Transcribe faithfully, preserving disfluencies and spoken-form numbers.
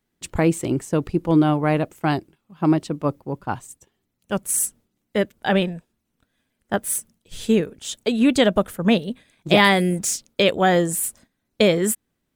pricing so people know right up front how much a book will cost. That's it. I mean, that's huge. You did a book for me, yes. and it was, is